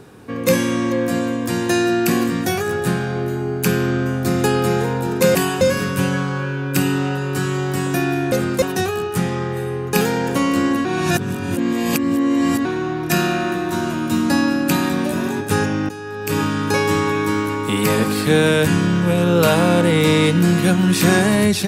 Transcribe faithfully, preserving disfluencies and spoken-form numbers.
อยากเคยเวลาได้ยินคำเฉย